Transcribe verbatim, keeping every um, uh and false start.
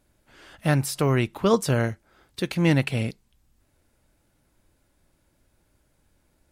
and Story Quilter to communicate.